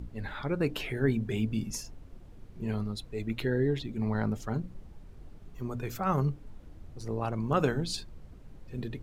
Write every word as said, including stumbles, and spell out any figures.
And how do they carry babies? You know, in those baby carriers you can wear on the front. And what they found was a lot of mothers tended to